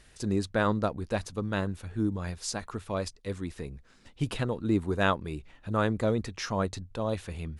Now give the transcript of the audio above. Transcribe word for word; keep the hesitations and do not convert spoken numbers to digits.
destiny is bound up with that of a man for whom I have sacrificed everything. He cannot live without me, and I am going to try to die for him.